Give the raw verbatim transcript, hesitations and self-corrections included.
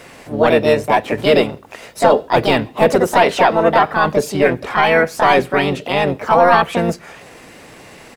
what it is that you're getting. So again, head to the site shop moto dot com to see your entire size range and color options.